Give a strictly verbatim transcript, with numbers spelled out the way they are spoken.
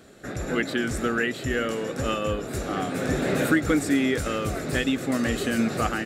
which is the ratio of um, frequency of eddy formation behind